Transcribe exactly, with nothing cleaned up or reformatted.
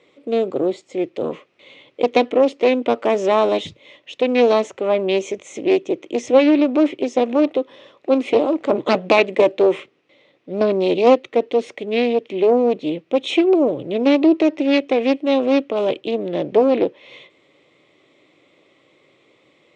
грусть цветов. Это просто им показалось, что неласково месяц светит, и свою любовь и заботу он фиалкам отдать готов. Но нередко тускнеют люди. Почему? Не найдут ответа, видно, выпало им на долю